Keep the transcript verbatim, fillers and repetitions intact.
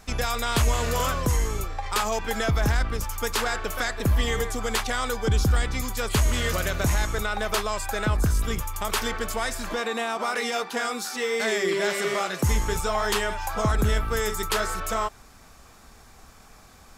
Dial nine one one. I hope it never happens, but you have to factor fear into an encounter with a stranger who just appears. Whatever happened, I never lost an ounce of sleep. I'm sleeping twice as better now, why they all counting shit? Hey, that's about as deep as R E M. Pardon him for his aggressive tone.